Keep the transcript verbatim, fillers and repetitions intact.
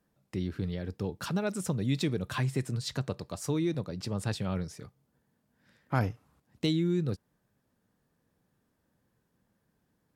っていう風にやると必ずその YouTube の解説の仕方とかそういうのが一番最初にあるんですよ。はい。っていうの